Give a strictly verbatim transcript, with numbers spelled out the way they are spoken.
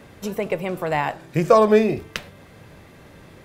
What did you think of him for that? He thought of me.